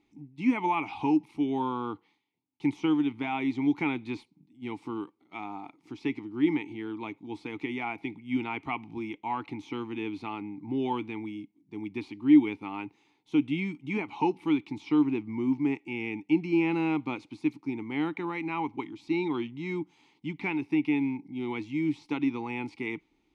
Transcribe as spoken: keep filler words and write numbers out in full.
do you have a lot of hope for conservative values? And we'll kind of just, you know, for uh, for sake of agreement here, like we'll say, okay, yeah, I think you and I probably are conservatives on more than we than we disagree with on. So do you do you have hope for the conservative movement in Indiana, but specifically in America right now with what you're seeing? Or are you you kind of thinking, you know, as you study the landscape,